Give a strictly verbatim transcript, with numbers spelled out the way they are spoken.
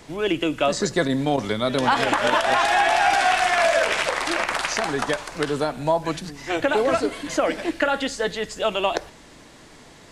Really do go. This for is it. Getting maudlin. I don't want to. Somebody get rid of that mob. Or just... Can I, can I, sorry. Can I just uh, just on the line?